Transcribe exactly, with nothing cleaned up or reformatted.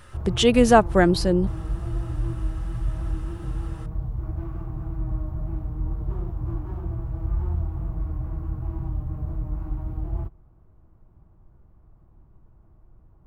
The jig is up, Remsen.